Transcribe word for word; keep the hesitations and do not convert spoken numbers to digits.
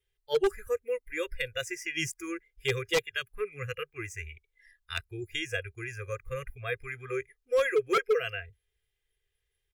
অৱশেষত মোৰ প্ৰিয় ফেণ্টাসি চিৰিজটোৰ শেহতীয়া কিতাপখন মোৰ হাতত পৰিছেহি। আকৌ সেই যাদুকৰী জগতখনত সোমাই পৰিবলৈ মই ৰ'বই পৰা নাই।